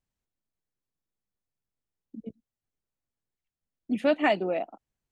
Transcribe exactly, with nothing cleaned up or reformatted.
你说的太对了。